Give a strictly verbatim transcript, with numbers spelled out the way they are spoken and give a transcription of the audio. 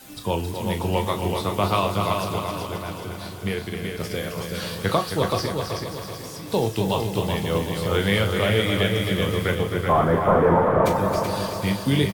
ollut niin kuin lokakuussa vähän alkaa kaksituhatta oli nähty mielipidemittaista eroa. Ja kaksi vuotta sitten toutumattomiin joukossa oli ne, jotka ei identifioitu republikaaniksi tai demokraatiksi. Niin yli